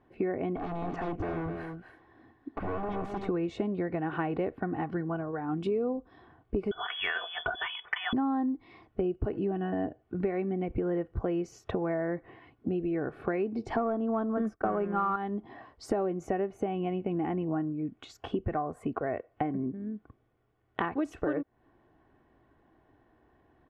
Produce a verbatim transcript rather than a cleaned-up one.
If you're in any type of grooming situation, you're going to hide it from everyone around you because going on. They put you in a very manipulative place to where maybe you're afraid to tell anyone what's mm-hmm. going on. So instead of saying anything to anyone, you just keep it all secret and mm-hmm. act Which for would-